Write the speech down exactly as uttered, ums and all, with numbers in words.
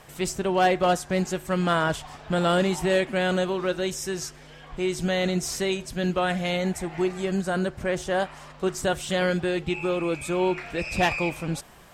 Fisted away by Spencer from Marsh. Maloney's there at ground level, releases his man in Seedsman by hand to Williams under pressure. Good stuff. Scharenberg did well to absorb the tackle from